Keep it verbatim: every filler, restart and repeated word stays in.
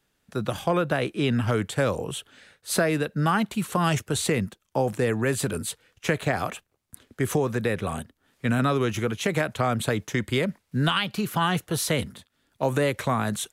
that the Holiday Inn hotels say that ninety-five percent of their residents check out before the deadline. You know, in other words, you've got a checkout time, say two p m. ninety-five percent of their clients